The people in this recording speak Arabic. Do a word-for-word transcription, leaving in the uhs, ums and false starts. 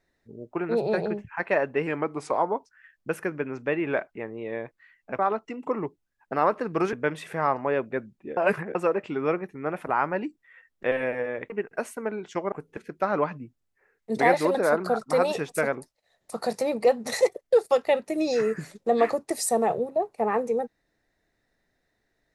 وكل م- الناس بتحكي م- م. بتتحكى قد ايه هي ماده صعبه. بس كانت بالنسبه لي لا يعني، آه، انا على التيم كله. انا عملت البروجكت بمشي فيها على الميه بجد يعني. عايز اقول لك لدرجه ان انا في العملي آه، بنقسم الشغل، كنت بتاعها لوحدي. انت بجد عارف قلت انك للعيال ما حدش فكرتني هيشتغل. فك... فكرتني بجد. فكرتني لما كنت في سنة أولى كان عندي مادة